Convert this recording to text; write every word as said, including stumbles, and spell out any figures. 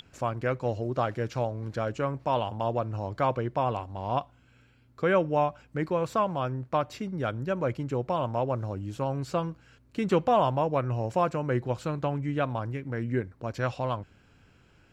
犯嘅一個好大嘅錯誤，就係將巴拿馬運河交俾巴拿馬。佢又話美國有三萬八千人因為建造巴拿馬運河而喪生，建造巴拿馬運河花咗美國相當於一萬億美元，或者可能